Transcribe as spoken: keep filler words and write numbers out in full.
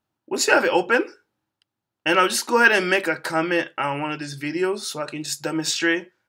once you have it open, and I'll just go ahead and make a comment on one of these videos so I can just demonstrate